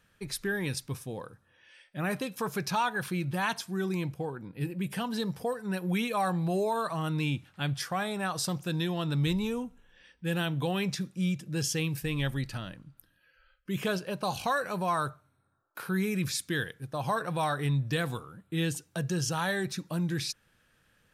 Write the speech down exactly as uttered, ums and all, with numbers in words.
experienced before. And I think for photography, that's really important. It becomes important that we are more on the, I'm trying out something new on the menu, than I'm going to eat the same thing every time. Because at the heart of our creative spirit, at the heart of our endeavor is a desire to understand.